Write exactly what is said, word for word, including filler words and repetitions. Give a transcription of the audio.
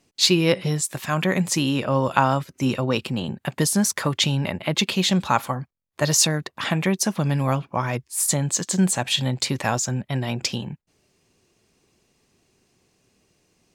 She is the founder and C E O of The Awakening, a business coaching and education platform that has served hundreds of women worldwide since its inception in two thousand nineteen.